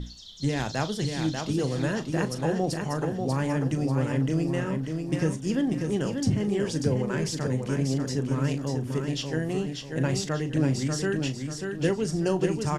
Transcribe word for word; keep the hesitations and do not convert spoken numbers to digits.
Yeah, that was a yeah, huge deal, a and that deal, that's and almost that's part almost of why I'm doing what I'm doing now. Because even because, you know, even ten years ago when I started getting into my own fitness journey and I started doing research, there was nobody talking